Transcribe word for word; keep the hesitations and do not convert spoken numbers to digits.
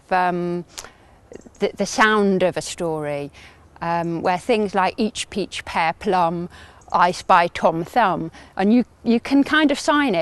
um, the, the sound of a story, um, where things like each peach, pear, plum, I spy Tom Thumb, and you, you can kind of sign it.